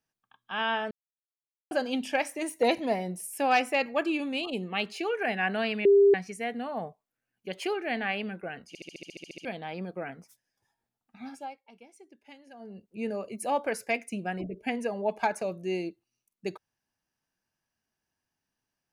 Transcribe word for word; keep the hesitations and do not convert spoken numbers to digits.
And it was an interesting statement. So I said, what do you mean? My children are not immigrants. And she said, no, your children are immigrants. Your children are immigrants. And I was like, I guess it depends on, you know, it's all perspective, and it depends on what part of the the